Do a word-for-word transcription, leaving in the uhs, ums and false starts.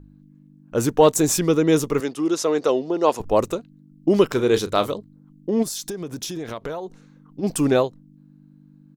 As hipóteses em cima da mesa para a aventura são então uma nova porta, uma cadeira ejetável, um sistema de descida em rapel, um túnel